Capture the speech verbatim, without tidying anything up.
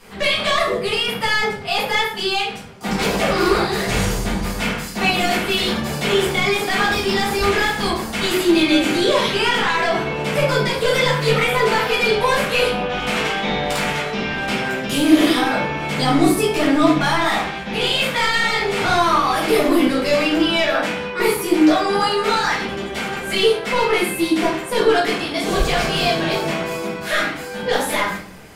¡Venga, Crystal! ¿Estás bien? Pero sí, Crystal estaba débil hace un rato y sin energía. ¡Qué raro! ¡Se contagió de la fiebre salvaje del bosque! ¡Qué raro! La música no para. ¡Crystal! ¡Ay, qué bueno que vinieron! Me siento muy mal. Sí, pobrecita. Seguro que tienes mucha fiebre. ¡Ja! Lo sabe.